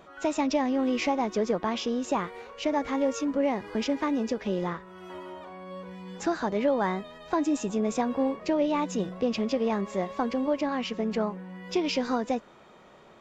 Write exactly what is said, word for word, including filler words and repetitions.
再像这样用力摔打九九八十一下，摔到他六亲不认，浑身发黏就可以了。搓好的肉丸放进洗净的香菇，周围压紧，变成这个样子，放中锅蒸二十分钟。这个时候再